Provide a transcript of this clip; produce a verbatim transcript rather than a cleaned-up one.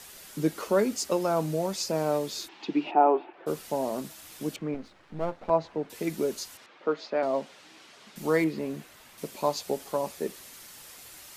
The crates allow more sows to be housed per farm, which means more possible piglets per sow, raising the possible profit.